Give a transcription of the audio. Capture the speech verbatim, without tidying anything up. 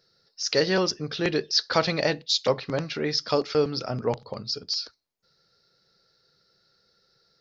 Schedules included cutting-edge documentaries, cult films, and rock concerts.